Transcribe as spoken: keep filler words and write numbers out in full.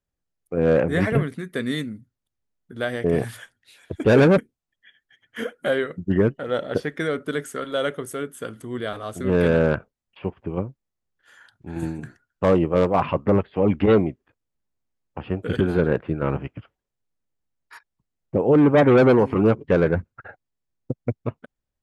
آه، هي حاجة من امريكا. الاتنين التانيين. لا هي آه، كده. كندا. ايوه. بجد. انا عشان كده قلت لك سؤال له علاقة بسؤال انت سألته لي على عاصمة كندا. آه، شفت بقى. مم. طيب انا بقى هحضر لك سؤال جامد، عشان انت كده زنقتيني على فكره. طب قول لي بقى الرياضه الوطنيه في كندا.